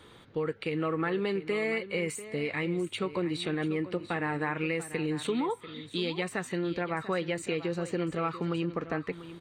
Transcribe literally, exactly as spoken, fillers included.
porque normalmente este hay mucho condicionamiento para darles el insumo y ellas hacen un trabajo, ellas y ellos hacen un trabajo muy importante